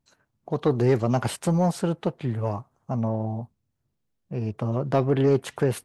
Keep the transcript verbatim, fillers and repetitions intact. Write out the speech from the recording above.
ことで言えば、なんか質問するときは、あの、えっと、ダブリューエイチ クエス